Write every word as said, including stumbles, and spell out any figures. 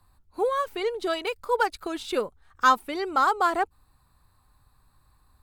હું આ ફિલ્મ જોઈને ખૂબ જ ખુશ છું. આ ફિલ્મમાં મારા